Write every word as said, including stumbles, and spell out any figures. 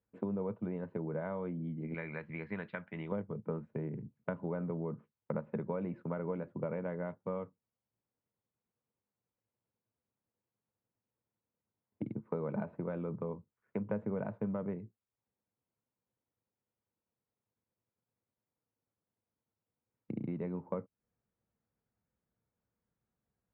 El segundo puesto lo tienen asegurado y la clasificación a Champions igual, pues entonces están jugando por, por hacer goles y sumar goles a su carrera cada jugador. Y fue golazo igual los dos. Siempre hace golazo Mbappé. Y diría que un jugador